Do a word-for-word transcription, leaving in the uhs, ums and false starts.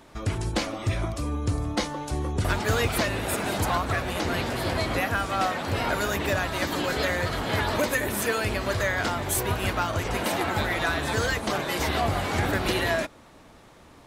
I'm really excited to see them talk. I mean, like, they have um, a really good idea for what they're what they're doing and what they're um, speaking about, like things to do before you die. It's really like motivational for me to